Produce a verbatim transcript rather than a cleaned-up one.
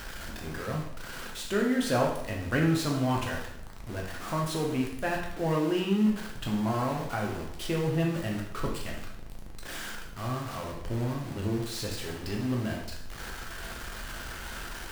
Tinker. Stir yourself and bring some water. Let Hansel be fat or lean. Tomorrow I will kill him and cook him. Ah, our poor little sister did lament.